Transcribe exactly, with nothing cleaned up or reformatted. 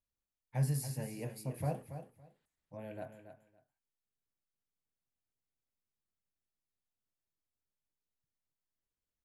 حاسس هيحصل فرق ولا لا؟